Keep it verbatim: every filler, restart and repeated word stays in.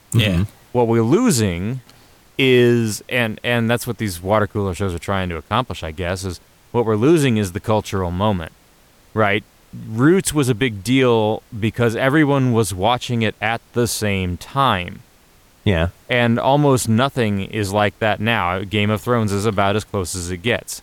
Yeah. Mm-hmm. What we're losing is, and, and that's what these water cooler shows are trying to accomplish, I guess, is what we're losing is the cultural moment, right? Roots was a big deal because everyone was watching it at the same time. Yeah. And almost nothing is like that now. Game of Thrones is about as close as it gets.